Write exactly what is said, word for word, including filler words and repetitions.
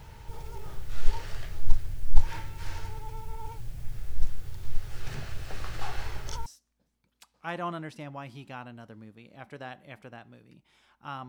I don't understand why he got another movie after that, after that movie. Um,